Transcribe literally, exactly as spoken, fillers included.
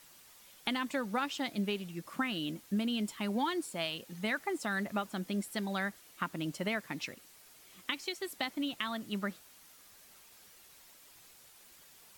And after Russia invaded Ukraine, many in Taiwan say they're concerned about something similar happening to their country. Axios' Bethany Allen Ibrahim